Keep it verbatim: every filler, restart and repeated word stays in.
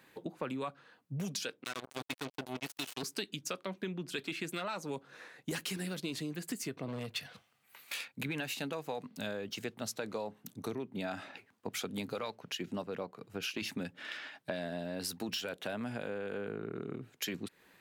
uchwaliła budżet na rok dwa tysiące dwudziesty szósty i co tam w tym budżecie się znalazło? Jakie najważniejsze inwestycje planujecie? Gmina Śniadowo dziewiętnastego grudnia poprzedniego roku, czyli w nowy rok weszliśmy z budżetem, czyli